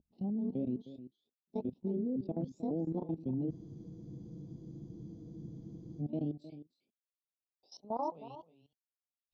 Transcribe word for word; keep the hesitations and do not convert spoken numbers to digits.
Coming age. If we lose ourselves life in this age. Small